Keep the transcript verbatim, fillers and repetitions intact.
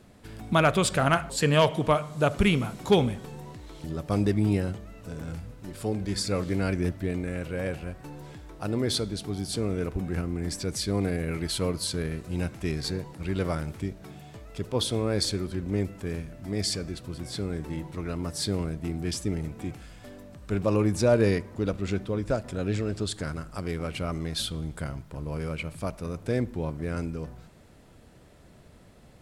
Ma la Toscana se ne occupa da prima. Come? La pandemia, eh, i fondi straordinari del P N R R hanno messo a disposizione della pubblica amministrazione risorse inattese, rilevanti, che possono essere utilmente messe a disposizione di programmazione di investimenti per valorizzare quella progettualità che la Regione Toscana aveva già messo in campo, lo aveva già fatto da tempo avviando